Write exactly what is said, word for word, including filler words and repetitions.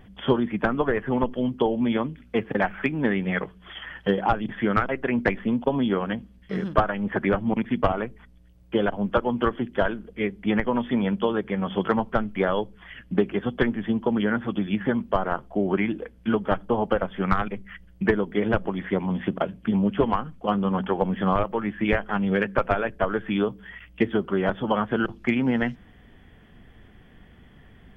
solicitando que ese uno punto uno millón eh, se le asigne dinero. Eh, adicional hay treinta y cinco millones eh, uh-huh. para iniciativas municipales que la Junta de Control Fiscal eh, tiene conocimiento de que nosotros hemos planteado de que esos treinta y cinco millones se utilicen para cubrir los gastos operacionales de lo que es la Policía Municipal. Y mucho más cuando nuestro comisionado de la Policía a nivel estatal ha establecido que su prioridad van a ser los crímenes